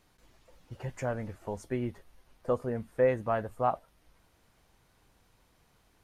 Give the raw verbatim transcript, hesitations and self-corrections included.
He kept driving at full speed, totally unfazed by the flap.